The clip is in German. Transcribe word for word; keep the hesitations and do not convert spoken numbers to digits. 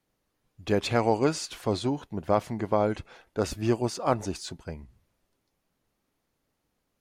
Der Terrorist versucht mit Waffengewalt, das Virus an sich zu bringen.